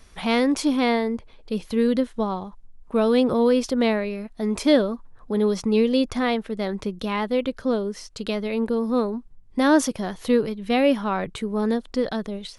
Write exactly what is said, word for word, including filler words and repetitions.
Hand to hand, they threw the ball, growing always the merrier, until, when it was nearly time for them to gather the clothes together and go home, Nausicaa threw it very hard to one of the others,